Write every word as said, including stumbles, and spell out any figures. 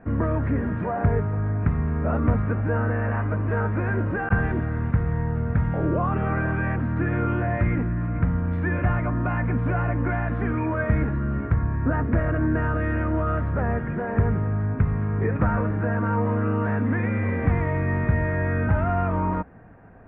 Broken twice, I must have done it half a dozen times. I wonder if it's too late. Should I go back and try to graduate? Life's better now than it was back then. If I was them, I wouldn't let me